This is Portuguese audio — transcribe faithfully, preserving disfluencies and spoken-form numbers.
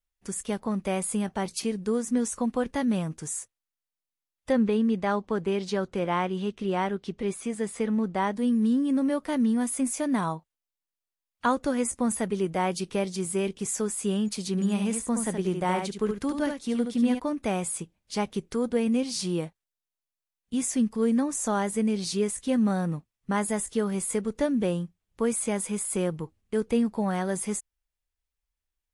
que acontecem a partir dos meus comportamentos. Também me dá o poder de alterar e recriar o que precisa ser mudado em mim e no meu caminho ascensional. Autorresponsabilidade quer dizer que sou ciente de minha responsabilidade por tudo aquilo que me acontece, já que tudo é energia. Isso inclui não só as energias que emano, mas as que eu recebo também, pois se as recebo, eu tenho com elas responsabilidade.